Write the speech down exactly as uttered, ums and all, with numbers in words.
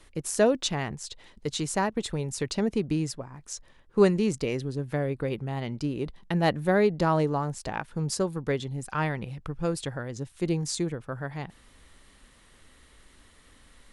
It so chanced that she sat between Sir Timothy Beeswax, who in these days was a very great man indeed, and that very Dolly Longstaff, whom Silverbridge in his irony had proposed to her as a fitting suitor for her hand.